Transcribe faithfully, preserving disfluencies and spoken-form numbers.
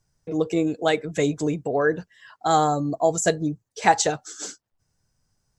looking like vaguely bored. Um, all of a sudden you catch a